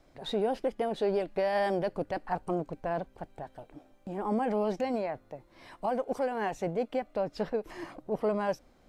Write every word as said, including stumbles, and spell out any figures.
Serieuslich dem så yelken de kutap arqamni ko'tarib katta qildim. Yani ama rozdan yaptı. Oldi uxlamasdi, deb gap tortib uxlamas.